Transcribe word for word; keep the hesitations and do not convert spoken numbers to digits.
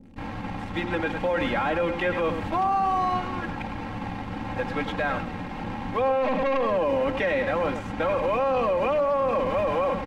Speed limit forty, I don't give a fuck! Let's switch down. Whoa, okay, that was, no, whoa, whoa, whoa, whoa.